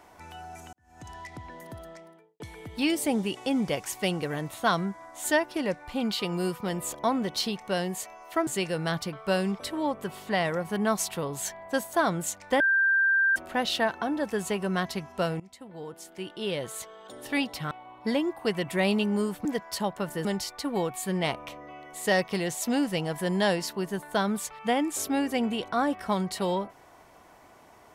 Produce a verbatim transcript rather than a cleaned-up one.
Using the index finger and thumb, circular pinching movements on the cheekbones from zygomatic bone toward the flare of the nostrils. The thumbs then pressure under the zygomatic bone towards the ears. Three times. Link with a draining movement the top of the movement towards the neck. Circular smoothing of the nose with the thumbs, then smoothing the eye contour